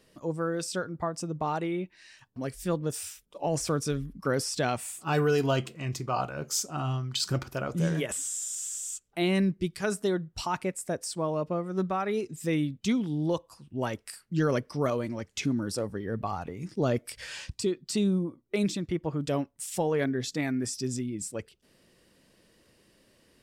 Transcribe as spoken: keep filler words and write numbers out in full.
over certain parts of the body, like filled with all sorts of gross stuff. I really like antibiotics. Um, just gonna put that out there. Yes. And because they're pockets that swell up over the body, they do look like you're like growing like tumors over your body. Like to to ancient people who don't fully understand this disease, like